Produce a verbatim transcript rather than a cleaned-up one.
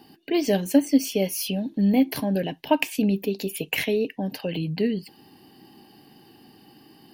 Plusieurs associations naîtront de la proximité qui s'est créée entre les deux.